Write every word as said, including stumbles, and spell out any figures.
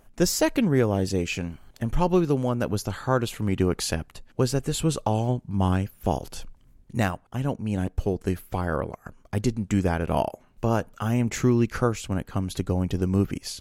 The second realization, and probably the one that was the hardest for me to accept, was that this was all my fault. Now, I don't mean I pulled the fire alarm. I didn't do that at all. But I am truly cursed when it comes to going to the movies.